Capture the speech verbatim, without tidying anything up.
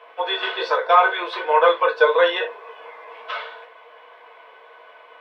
मोदी जी की सरकार भी उसी मॉडल पर चल रही है।